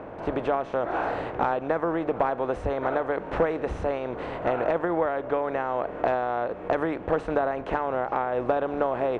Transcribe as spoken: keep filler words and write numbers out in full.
T B Joshua, I never read the Bible the same, I never pray the same, and everywhere I go now, uh, every person that I encounter, I let them know, hey,